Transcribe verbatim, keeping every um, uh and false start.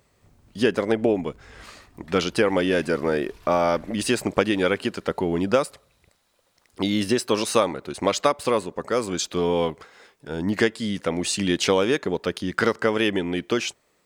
ядерной бомбы, даже термоядерной. А, естественно, падение ракеты такого не даст. И здесь то же самое. То есть масштаб сразу показывает, что никакие там усилия человека, вот такие кратковременные, точно